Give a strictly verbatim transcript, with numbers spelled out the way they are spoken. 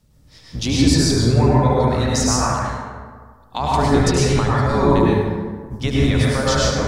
Jesus is warm welcome inside, offering to take my coat and give me a fresh cup